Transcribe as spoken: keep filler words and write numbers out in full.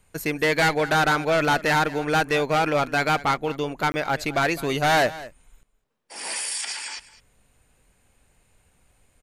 सिमडेगा, गोड्डा, रामगढ़, लातेहार, गुमला, देवघर, लोहरदगा, पाकुड़, दुमका में अच्छी बारिश हुई है।